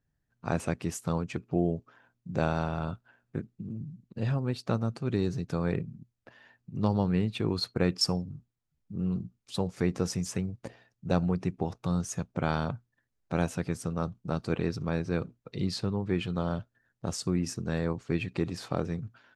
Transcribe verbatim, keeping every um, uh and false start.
a essa questão, tipo, da é realmente da natureza. Então, é, normalmente os prédios são, hum, são feitos assim sem dar muita importância para para essa questão da natureza, mas eu, isso eu não vejo na, na Suíça, né? Eu vejo que eles fazem